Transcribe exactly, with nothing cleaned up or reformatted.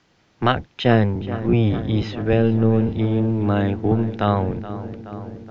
Makchang Gui is well known in my hometown